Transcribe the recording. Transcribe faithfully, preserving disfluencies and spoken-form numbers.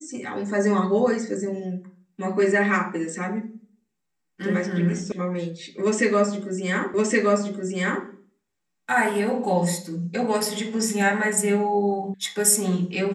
Sim, ah, fazer um arroz, fazer um, uma coisa rápida, sabe? Tô mais Uhum. preguiçosa ultimamente. Você gosta de cozinhar? Você gosta de cozinhar? Ah, eu gosto. Eu gosto de cozinhar, mas eu, tipo assim, eu